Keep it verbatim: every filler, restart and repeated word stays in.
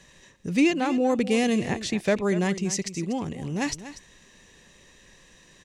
The Vietnam War began in actually February nineteen sixty-one and lasted